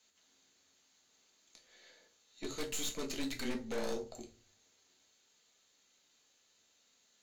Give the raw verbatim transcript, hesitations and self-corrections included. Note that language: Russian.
я хочу смотреть грибалку